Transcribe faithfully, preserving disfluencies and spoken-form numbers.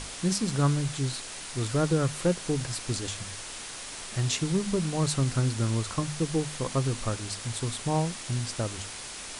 Missus Gummidge's was rather a fretful disposition, and she whimpered more sometimes than was comfortable for other parties in so small an establishment.